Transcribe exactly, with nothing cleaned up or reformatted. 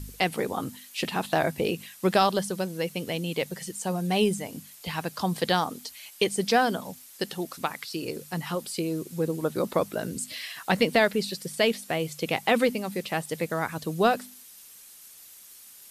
everyone should have therapy, regardless of whether they think they need it, because it's so amazing to have a confidant. It's a journal that talks back to you and helps you with all of your problems. I think therapy is just a safe space to get everything off your chest, to figure out how to work